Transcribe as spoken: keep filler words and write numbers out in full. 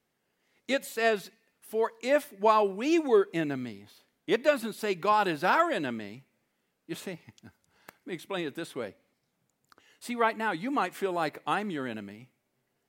It says, for if while we were enemies, it doesn't say God is our enemy. You see, let me explain it this way. See, right now, you might feel like I'm your enemy,